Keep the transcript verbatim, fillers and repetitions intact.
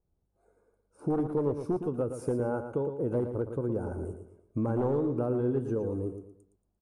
Fu riconosciuto dal Senato e dai pretoriani, ma non dalle legioni.